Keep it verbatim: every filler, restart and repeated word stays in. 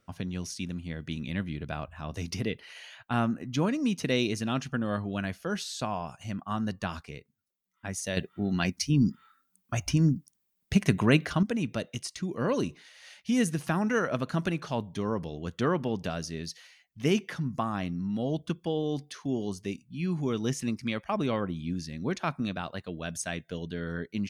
often you'll see them here being interviewed about how they did it. Um, joining me today is an entrepreneur who, when I first saw him on the docket, I said, "Oh, my team, my team picked a great company, but it's too early." He is the founder of a company called Durable. What Durable does is they combine multiple tools that you who are listening to me are probably already using. We're talking about like a website builder, in-